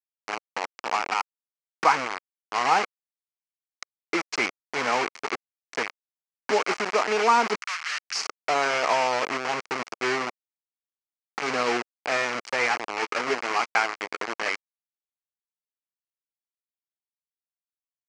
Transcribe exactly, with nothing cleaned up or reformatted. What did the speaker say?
like that, bang, all right? Easy, you know. It's, it's but if you've got any larger projects uh, or you want them to do, you know, um, say I don't know, a river like I did the other day.